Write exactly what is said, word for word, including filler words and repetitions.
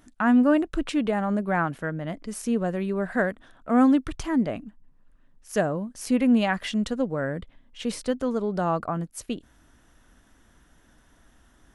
I'm going to put you down on the ground for a minute to see whether you were hurt or only pretending." So, suiting the action to the word, she stood the little dog on its feet.